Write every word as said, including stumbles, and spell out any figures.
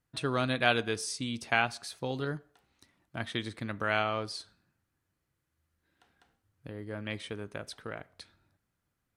to run it out of the C tasks folder. I'm actually just going to browse. There you go, and make sure that that's correct.